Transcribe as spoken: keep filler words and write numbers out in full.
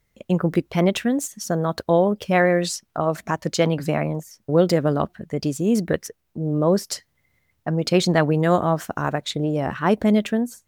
incomplete penetrance. So not all carriers of pathogenic variants will develop the disease, but most uh, mutations that we know of have actually a high penetrance.